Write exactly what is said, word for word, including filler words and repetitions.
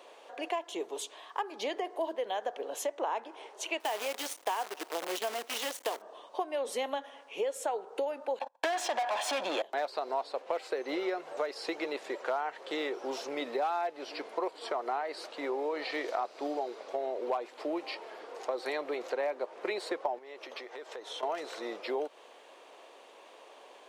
aplicativos. A medida é coordenada pela CEPLAG, Secretaria de Estado de Planejamento e Gestão. Romeu Zema ressaltou a importância da parceria. Essa nossa parceria vai significar que os milhares de profissionais que hoje atuam com o iFood, fazendo entrega principalmente de refeições e de outros